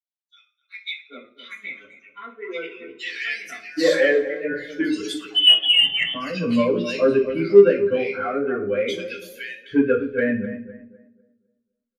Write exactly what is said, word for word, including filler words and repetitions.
Yeah, and, and stupid. Find the most are the people that go out of their way to defend